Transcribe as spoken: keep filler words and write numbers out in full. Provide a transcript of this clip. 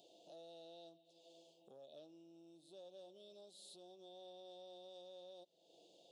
وأنزل من السماء